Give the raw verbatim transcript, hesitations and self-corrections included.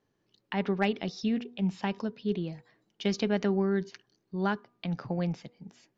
I'd write a huge encyclopedia just about the words luck and coincidence.